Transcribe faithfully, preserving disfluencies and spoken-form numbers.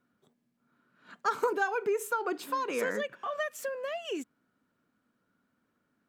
Oh, that would be so much funnier. So I was like, oh, that's so nice.